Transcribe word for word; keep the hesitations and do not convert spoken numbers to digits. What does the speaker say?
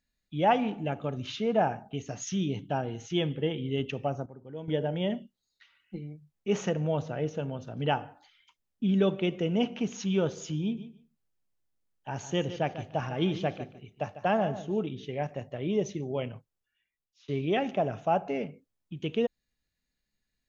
Y hay la cordillera, que es así, está de siempre, y de hecho pasa por Colombia también. Sí. Es hermosa, es hermosa. Mirá, y lo que tenés que sí o sí hacer, ya que estás ahí, ya que estás tan al sur y llegaste hasta ahí, decir, bueno, llegué al Calafate y te queda